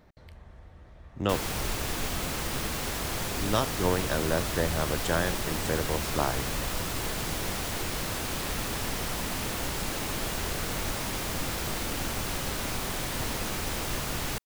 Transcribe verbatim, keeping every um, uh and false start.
Note: not going unless they have a giant inflatable slide.